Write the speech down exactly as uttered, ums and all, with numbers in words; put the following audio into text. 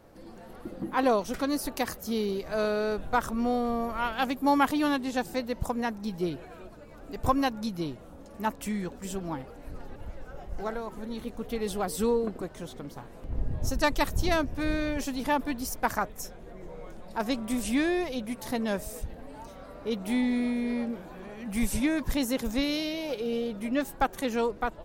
Alors, je connais ce quartier. Euh, par mon... Avec mon mari, on a déjà fait des promenades guidées. Des promenades guidées. Nature, plus ou moins. Ou alors venir écouter les oiseaux ou quelque chose comme ça. C'est un quartier un peu, je dirais, un peu disparate. Avec du vieux et du très neuf. Et du, du vieux préservé et du neuf pas très, jo- pas